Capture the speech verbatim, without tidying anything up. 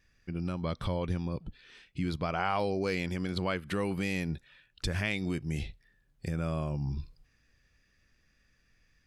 The number, I called him up. He was about an hour away, and him and his wife drove in to hang with me. And um,